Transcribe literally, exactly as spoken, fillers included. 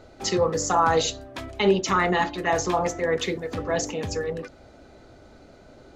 to a massage anytime after that, as long as they're a treatment for breast cancer. And